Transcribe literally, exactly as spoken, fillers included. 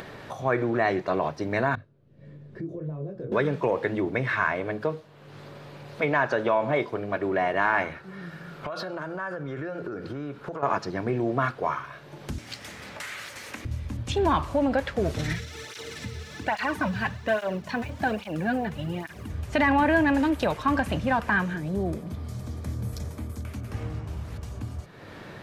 คอยดูแลอยู่ตลอดจริงไหมล่ะคือคนเราถ้าเกิดว่ายังโกรธกันอยู่ไม่หายมันก็ไม่น่าจะยอมให้อีกคนนึงมาดูแลได้เพราะฉะนั้นน่าจะมีเรื่องอื่นที่พวกเราอาจจะยังไม่รู้มากกว่าที่หมอพูดมันก็ถูกนะแต่ถ้าสัมผัสเติมทำให้เติมเห็นเรื่องไหนเนี่ยแสดงว่าเรื่องนั้นมันต้องเกี่ยวข้องกับสิ่งที่เราตามหาอยู่